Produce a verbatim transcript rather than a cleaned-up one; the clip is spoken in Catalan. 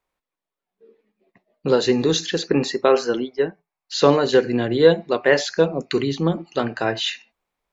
Les indústries principals de l'illa són la jardineria, la pesca, el turisme i l'encaix.